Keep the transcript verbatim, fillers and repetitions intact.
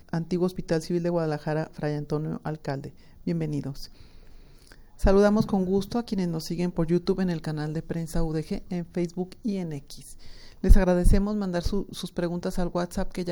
Antiguo Hospital Civil de Guadalajara, Fray Antonio Alcalde. Bienvenidos. Saludamos con gusto a quienes nos siguen por YouTube en el canal de Prensa U D G, en Facebook y en X. Les agradecemos mandar su, sus preguntas al WhatsApp que ya